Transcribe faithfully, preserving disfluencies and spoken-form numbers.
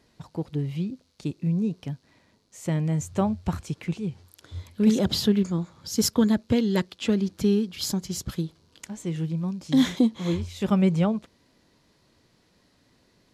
parcours de vie qui est unique. C'est un instant particulier. Oui, Qu'est-ce absolument. C'est ce qu'on appelle l'actualité du Saint-Esprit. Ah, c'est joliment dit. Oui, je suis remédiante.